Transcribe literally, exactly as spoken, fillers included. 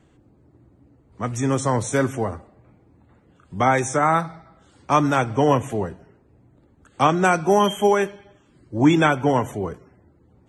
M'a dit non ça une seule fois. By ça, I'm not going for it. I'm not going for it. We not going for it.